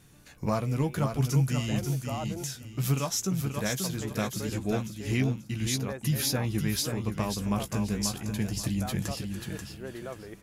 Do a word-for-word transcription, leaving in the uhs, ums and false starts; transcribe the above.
Waren er ook rapporten die, die verrasten bedrijfsresultaten die gewoon heel illustratief zijn geweest voor bepaalde markttendensen in twintig drieëntwintig.